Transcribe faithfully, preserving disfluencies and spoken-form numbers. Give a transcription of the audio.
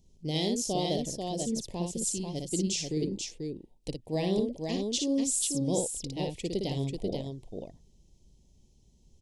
Nan saw Nan that her saw cousin's prophecy had been true. true. The ground, ground actually smoked after the downpour.